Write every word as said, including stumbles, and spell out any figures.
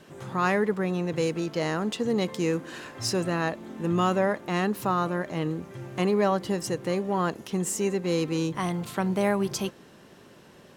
prior to bringing the baby down to the N I C U so that the mother and father and any relatives that they want can see the baby. And from there we take